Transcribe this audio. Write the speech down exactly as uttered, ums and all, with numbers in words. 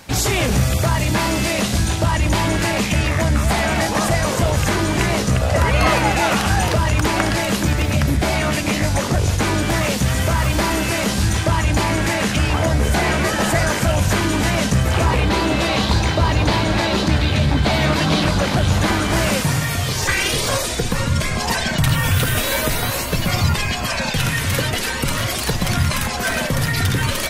Body moving, body moving, A one sound and the sound so soothing. Body moving, body moving, we be getting down and get over crush moving. Body moving, body moving, A one sound and the sound so soothing. Body moving, body moving, we be getting down and get over crush moving.